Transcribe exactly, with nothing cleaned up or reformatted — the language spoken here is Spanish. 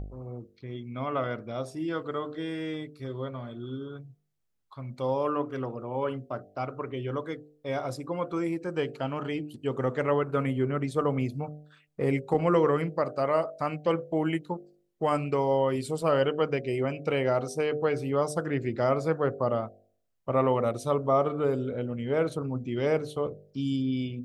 Ok, no, la verdad sí, yo creo que, que bueno, él con todo lo que logró impactar, porque yo lo que, eh, así como tú dijiste de Keanu Reeves, yo creo que Robert Downey junior hizo lo mismo, él cómo logró impactar a- tanto al público cuando hizo saber pues de que iba a entregarse, pues iba a sacrificarse pues para, para lograr salvar el, el universo, el multiverso, y